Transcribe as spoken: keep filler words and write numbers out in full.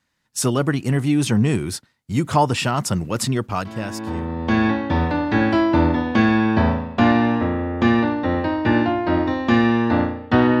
Celebrity interviews or news, you call the shots on what's in your podcast queue.